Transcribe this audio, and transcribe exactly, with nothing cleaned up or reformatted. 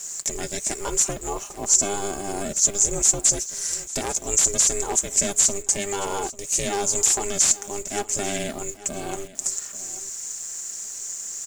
Den Mike kennt Manfred noch aus der äh, Episode siebenundvierzig. Der hat uns ein bisschen aufgeklärt zum Thema IKEA, Symfonisk und Airplay und ähm,